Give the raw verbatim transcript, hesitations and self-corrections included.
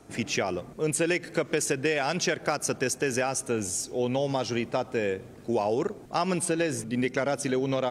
oficială. Înțeleg că P S D a încercat să testeze astăzi o nouă majoritate cu AUR. Am înțeles din declarațiile unora